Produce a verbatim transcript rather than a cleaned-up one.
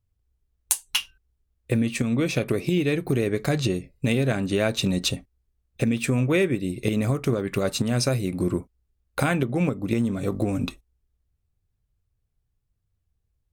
Emicungwa eshatu ehiire erikureebeka gye n'ey'erangi ya kinekye. Emicungwa ebiri eineho otubabi twa kinyaatsi ahaiguru kandi gumwe guri enyima y'ogundi.